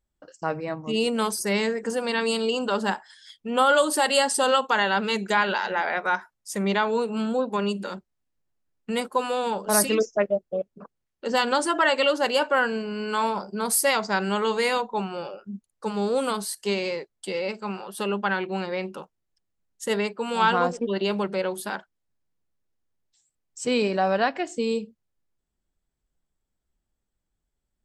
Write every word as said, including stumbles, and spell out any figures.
sabíamos. Sí, no sé, es que se mira bien lindo, o sea, no lo usaría solo para la Met Gala, la verdad. Se mira muy, muy bonito. No es como, ¿Para qué sí, lo estaría haciendo? o sea, no sé para qué lo usaría, pero no, no sé, o sea, no lo veo como, como unos que, que es como solo para algún evento. Se ve como algo Ajá, que sí. podría volver a usar. Sí, la verdad que sí.